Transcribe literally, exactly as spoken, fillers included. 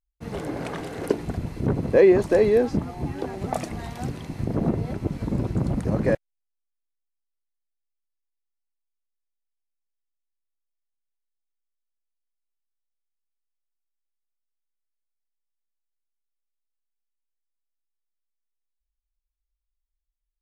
There he is, there he is. Okay.